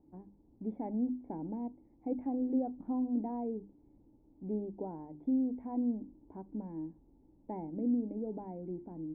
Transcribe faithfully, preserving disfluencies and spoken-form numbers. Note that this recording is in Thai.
ดิฉันสามารถให้ท่านเลือกห้องได้ดีกว่าที่ท่านพักมาแต่ไม่มีนโยบายรีฟัน